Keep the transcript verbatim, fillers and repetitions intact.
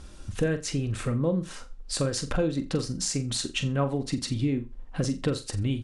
thirteen for a month, so I suppose it doesn't seem such a novelty to you as it does to me.